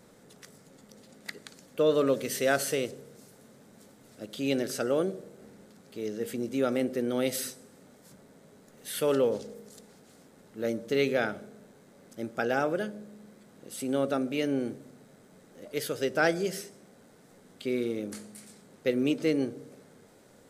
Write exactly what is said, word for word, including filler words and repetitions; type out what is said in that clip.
todo lo que se hace aquí en el salón, que definitivamente no es solo la entrega en palabra, sino también esos detalles que permiten